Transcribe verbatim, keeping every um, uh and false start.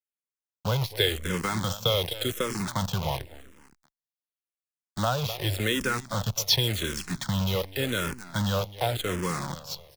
Wednesday, November third, two thousand twenty-one. Life is made up of exchanges between your inner and your outer worlds.